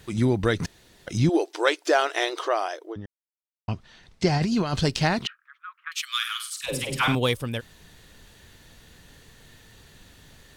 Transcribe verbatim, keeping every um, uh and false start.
You will break you will break down and cry when you're Daddy, you want to play catch? There's no catch in my house. It's going to take time away from their